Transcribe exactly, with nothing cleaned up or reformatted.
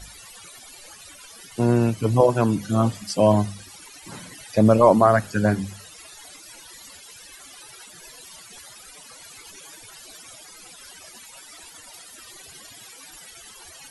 امم طب هو كان كمان خلصان، كان مروق معانا الكلام.